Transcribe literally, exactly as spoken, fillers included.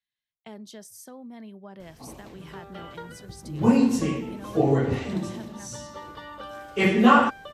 and just so many what ifs that we had no answers to. Waiting you know, for repentance. If not